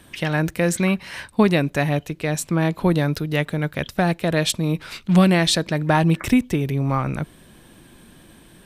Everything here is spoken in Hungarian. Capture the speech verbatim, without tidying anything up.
jelentkezni. Hogyan tehetik ezt meg? Hogyan tudják önöket felkeresni? Van esetleg bármi kritériuma annak?